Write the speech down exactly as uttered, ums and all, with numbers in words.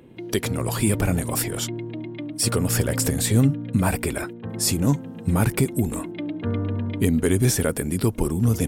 Tecnología para negocios. Si conoce la extensión, márquela. Si no, marque uno. En breve será atendido por uno de